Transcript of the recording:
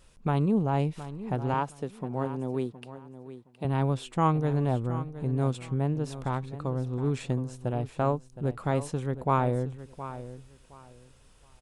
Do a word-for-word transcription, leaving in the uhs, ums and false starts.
My new life had lasted for more than a week, and I was stronger than ever in those tremendous practical resolutions that I felt the crisis required.